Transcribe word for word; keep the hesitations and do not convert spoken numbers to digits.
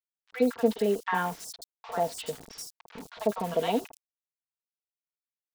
Frequently asked questions. Click on the link